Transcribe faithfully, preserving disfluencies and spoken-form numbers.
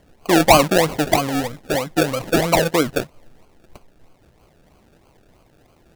就在电视上的演出变得相当贵重。